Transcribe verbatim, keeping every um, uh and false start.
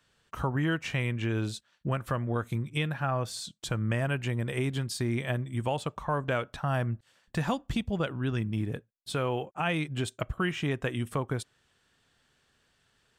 career changes, went from working in-house to managing an agency, and you've also carved out time to help people that really need it. So I just appreciate that you focus